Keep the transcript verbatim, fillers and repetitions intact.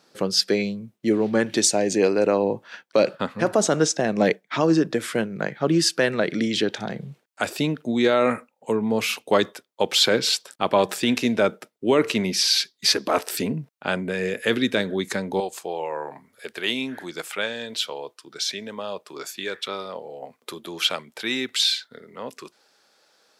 from Spain. You romanticize it a little, but uh-huh. help us understand, like, how is it different? Like, how do you spend like leisure time? I think we are almost quite obsessed about thinking that working is, is a bad thing. And uh, every time we can go for a drink with the friends or to the cinema or to the theater or to do some trips, you know, to